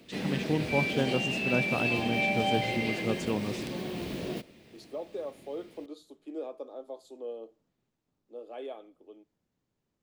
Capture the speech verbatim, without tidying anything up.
Ich kann mir schon vorstellen, dass es vielleicht bei einigen Menschen tatsächlich die Motivation ist. Ich glaube, der Erfolg von Dystopine hat dann einfach so eine, eine Reihe an Gründen.